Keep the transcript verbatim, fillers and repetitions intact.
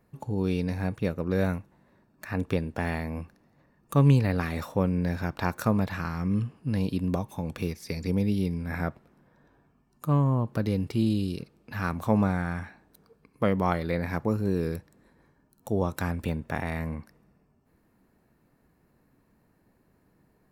คุยนะครับเกี่ยวกับเรื่องการเปลี่ยนแปลงก็มีหลายๆคนนะครับทักเข้ามาถามในอินบ็อกซ์ของเพจเสียงที่ไม่ได้ยินนะครับก็ประเด็นที่ถามเข้ามาบ่อยๆเลยนะครับก็คือกลัวการเปลี่ยนแปลง